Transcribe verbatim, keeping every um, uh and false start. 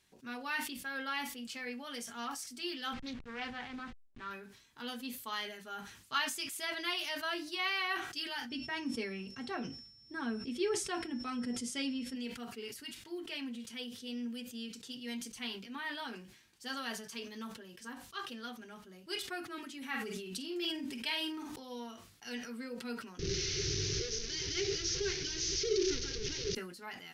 My wifey fo lifey Cherry Wallace asks, do you love me forever, Emma? No. I love you five ever. Five, six, seven, eight ever, yeah! Do you like The Big Bang Theory? I don't. No. If you were stuck in a bunker to save you from the apocalypse, which board game would you take in with you to keep you entertained? Am I alone? Because otherwise I'd take Monopoly, because I fucking love Monopoly. Which Pokemon would you have with you? Do you mean the game or a, a real Pokemon? Fields right there.